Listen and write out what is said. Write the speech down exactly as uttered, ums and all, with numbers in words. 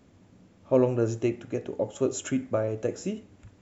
how long does it take to get to Oxford Street by taxi